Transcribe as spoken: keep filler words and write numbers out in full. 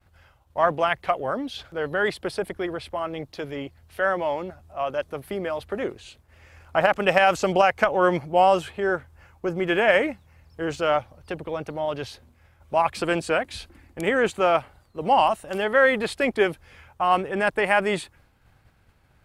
are black cutworms. They're very specifically responding to the pheromone uh, that the females produce. I happen to have some black cutworm moths here with me today. Here's a typical entomologist box of insects, and here is the, the moth, and they're very distinctive um, in that they have these